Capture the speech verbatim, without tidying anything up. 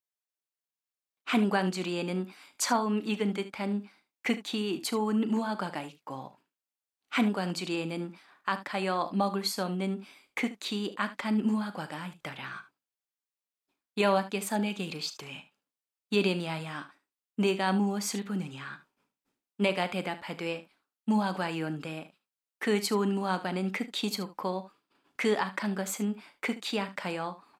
한광주리에는 처음 익은 듯한 극히 좋은 무화과가 있고 한광주리에는 악하여 먹을 수 없는 극히 악한 무화과가 있더라. 여호와께서 내게 이르시되 예레미야야 네가 무엇을 보느냐? 내가 대답하되 무화과이온데 그 좋은 무화과는 극히 좋고 그 악한 것은 극히 악하여